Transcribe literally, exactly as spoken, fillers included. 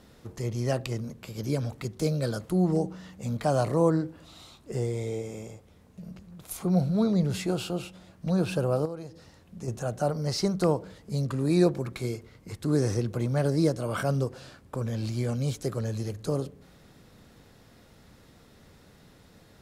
La integridad que, que queríamos que tenga la tuvo en cada rol. Eh, fuimos muy minuciosos, muy observadores de tratar. Me siento incluido porque estuve desde el primer día trabajando con el guionista y con el director.